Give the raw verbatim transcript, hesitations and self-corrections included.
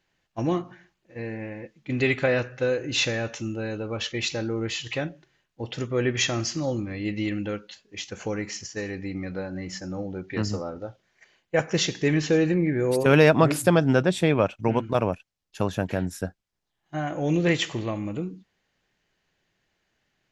Ama e, gündelik hayatta, iş hayatında ya da başka işlerle uğraşırken oturup öyle bir şansın olmuyor. yedi yirmi dört işte Forex'i seyredeyim ya da neyse ne oluyor Hı hı. piyasalarda. Yaklaşık demin söylediğim gibi İşte o öyle yapmak ru- istemediğinde de şey var. Hmm. Robotlar var. Çalışan kendisi. Ha, onu da hiç kullanmadım.